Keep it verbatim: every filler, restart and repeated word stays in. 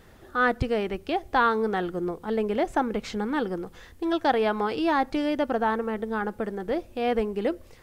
ആറ്റുകൈതയ്ക്ക് താങ്ങ് നൽകുന്നു അല്ലെങ്കിൽ സംരക്ഷണം നൽകുന്നു. നിങ്ങൾക്കറിയാമോ ഈ ആറ്റുകൈത പ്രധാനമായിട്ടും കാണപ്പെടുന്നത് ഏതെങ്കിലും